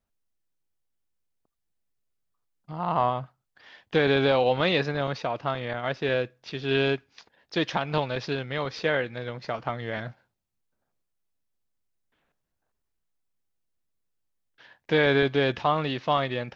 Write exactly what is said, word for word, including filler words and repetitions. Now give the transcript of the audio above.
啊，对对对，我们也是那种小汤圆，而且其实最传统的是没有馅儿的那种小汤圆。对对对，汤里放一点